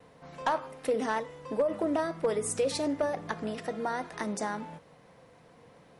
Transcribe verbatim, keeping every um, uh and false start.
अब फिलहाल Golconda police station पर अपनी खिदमत अंजाम